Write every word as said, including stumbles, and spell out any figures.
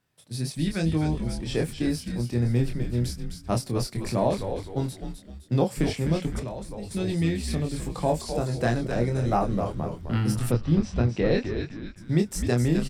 Das ist wie wenn du ins Geschäft gehst und dir eine Milch mitnimmst, hast du was geklaut und noch viel schlimmer, du klaust nicht nur die Milch, sondern du verkaufst dann in deinem eigenen Laden nochmal. Also du verdienst dein Geld mit der Milch,